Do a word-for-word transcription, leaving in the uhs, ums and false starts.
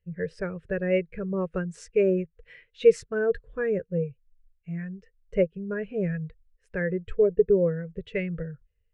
herself that I had come off unscathed, she smiled quietly and, taking my hand, started toward the door of the chamber.